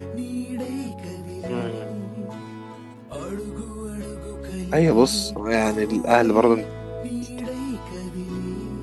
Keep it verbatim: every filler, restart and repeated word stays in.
ايوه بص يعني الاهل برضه